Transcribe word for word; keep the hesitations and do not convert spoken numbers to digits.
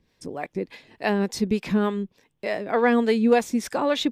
elected uh, to become uh, around the U S C Scholarship